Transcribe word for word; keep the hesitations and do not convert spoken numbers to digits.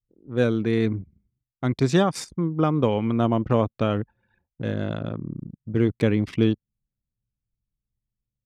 väldigt entusiasm bland dem när man pratar eh, brukarinflytande